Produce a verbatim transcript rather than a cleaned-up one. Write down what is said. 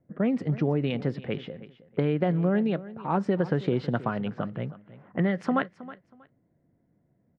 Brains enjoy the anticipation. They then learn the positive association of finding something, and then it's somewhat